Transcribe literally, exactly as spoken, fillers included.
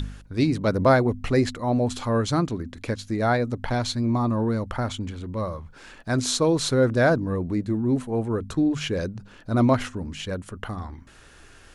These, by the by, were placed almost horizontally to catch the eye of the passing monorail passengers above, and so served admirably to roof over a tool shed and a mushroom shed for Tom.